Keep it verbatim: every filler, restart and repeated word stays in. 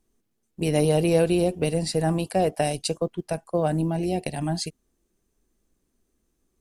Bidaiari horiek beren zeramika eta etxekotutako animaliak eraman zituzten.